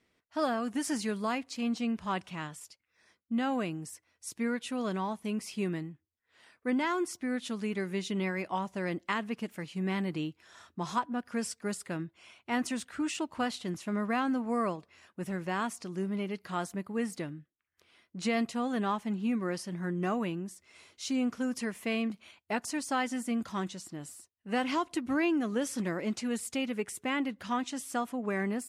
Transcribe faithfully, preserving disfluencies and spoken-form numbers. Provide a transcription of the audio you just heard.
Hello, this is your life-changing podcast, Knowings, Spiritual and All Things Human. Renowned spiritual leader, visionary, author, and advocate for humanity, Mahatma Chris Griscom answers crucial questions from around the world with her vast illuminated cosmic wisdom. Gentle and often humorous in her knowings, she includes her famed exercises in consciousness that help to bring the listener into a state of expanded conscious self-awareness